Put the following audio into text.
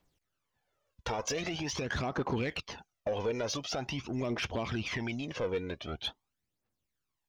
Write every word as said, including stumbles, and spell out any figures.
Tatsächlich ist der Krake korrekt, auch wenn das Substantiv umgangssprachlich feminin verwendet wird.